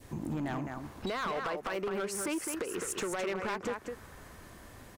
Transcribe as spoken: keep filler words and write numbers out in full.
you know. Now, by finding her safe space to write and practice